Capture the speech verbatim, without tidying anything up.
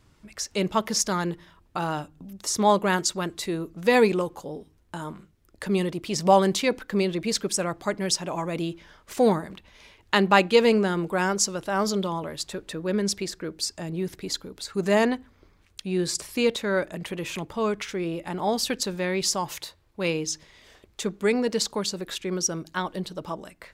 In Pakistan, uh, small grants went to very local um, community peace, volunteer community peace groups that our partners had already formed. And by giving them grants of one thousand dollars to, to women's peace groups and youth peace groups, who then used theater and traditional poetry and all sorts of very soft ways to bring the discourse of extremism out into the public.